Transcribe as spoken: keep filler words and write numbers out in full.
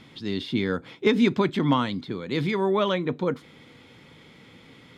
this year if you put your mind to it. If you were willing to put